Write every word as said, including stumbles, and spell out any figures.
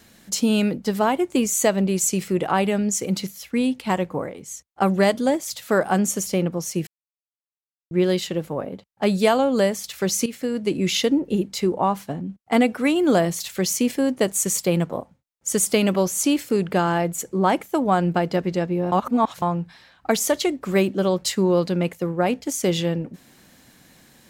The team divided these seventy seafood items into three categories: a red list for unsustainable seafood you really should avoid, a yellow list for seafood that you shouldn't eat too often, and a green list for seafood that's sustainable. Sustainable seafood guides, like the one by W W F, are such a great little tool to make the right decision